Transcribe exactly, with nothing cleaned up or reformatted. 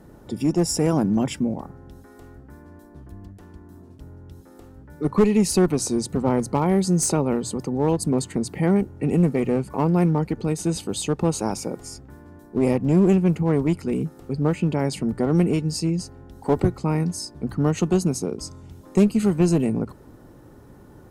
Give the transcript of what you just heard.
To view this sale and much more. Liquidity Services provides buyers and sellers with the world's most transparent and innovative online marketplaces for surplus assets. We add new inventory weekly with merchandise from government agencies, corporate clients, and commercial businesses. Thank you for visiting Liquidity.